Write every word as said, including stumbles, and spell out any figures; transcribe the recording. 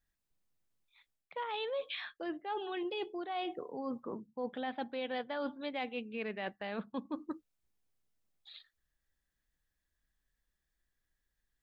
काहे में, उसका मुंडी पूरा एक वो खोखला सा पेड़ रहता है, उसमें जाके गिर जाता है वो।